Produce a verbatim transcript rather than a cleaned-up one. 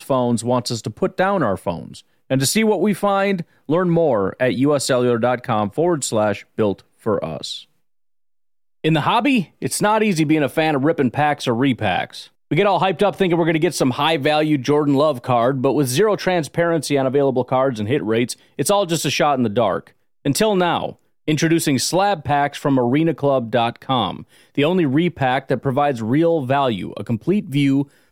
phones wants us to put down our phones. And to see what we find, learn more at uscellular.com forward slash built for us. In the hobby, it's not easy being a fan of ripping packs or repacks. We get all hyped up thinking we're going to get some high-value Jordan Love card, but with zero transparency on available cards and hit rates, it's all just a shot in the dark. Until now. Introducing Slab Packs from arena club dot com, the only repack that provides real value, a complete view